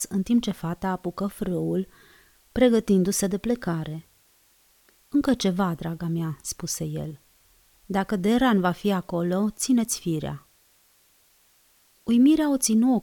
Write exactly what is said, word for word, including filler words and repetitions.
în timp ce fata apucă frâul, pregătindu-se de plecare. Încă ceva, draga mea, spuse el. Dacă Deran va fi acolo, țineți firea. Uimirea o ținu